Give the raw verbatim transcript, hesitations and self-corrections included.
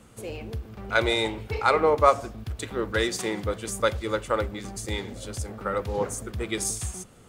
scene. I mean, I don't know about the particular rave scene, but just like the electronic music scene is just incredible. It's the biggest